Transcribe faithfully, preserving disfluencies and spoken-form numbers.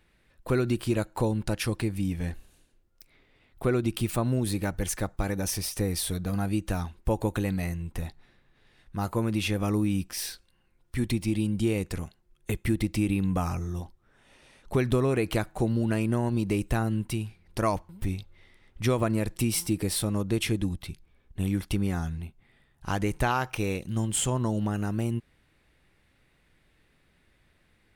quello di chi racconta ciò che vive, quello di chi fa musica per scappare da se stesso e da una vita poco clemente. Ma come diceva lui X, più ti tiri indietro e più ti tiri in ballo. Quel dolore che accomuna i nomi dei tanti, troppi, giovani artisti che sono deceduti negli ultimi anni, ad età che non sono umanamente